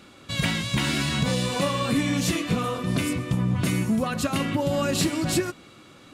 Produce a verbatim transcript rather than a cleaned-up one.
Oh, here she comes. Watch out, boy, she'll choose.